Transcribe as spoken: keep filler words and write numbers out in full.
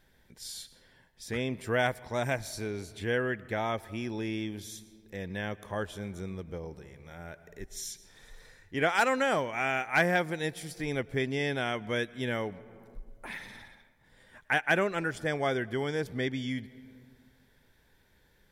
It's same draft class as Jared Goff. He leaves, and now Carson's in the building. Uh, it's, you know, I don't know. Uh, I have an interesting opinion, uh, but, you know, I, I don't understand why they're doing this. Maybe you